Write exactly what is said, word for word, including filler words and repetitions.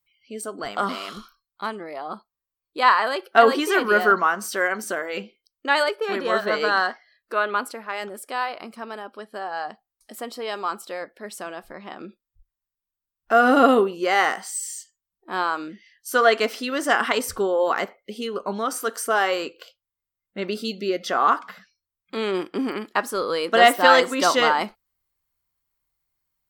He's a lame oh, name. Unreal. Yeah, I like Oh, I like he's a idea. river monster. I'm sorry. No, I like the Way idea of uh, going monster high on this guy and coming up with a essentially a monster persona for him. Oh, yes. Um. So, like, if he was at high school, I, he almost looks like maybe he'd be a jock. Mm, mm-hmm, absolutely. But Those I feel like we should... Lie.